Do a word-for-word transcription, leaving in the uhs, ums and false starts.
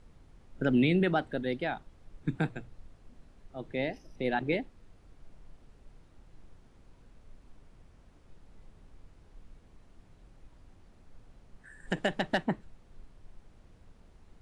मतलब नींद में बात कर रहे हैं क्या? ओके, फिर आगे।